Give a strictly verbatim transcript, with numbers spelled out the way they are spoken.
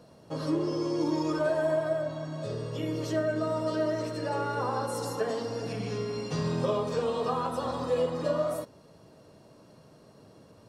Chmury i zielonych tras wstęgi doprowadzą mnie prosto.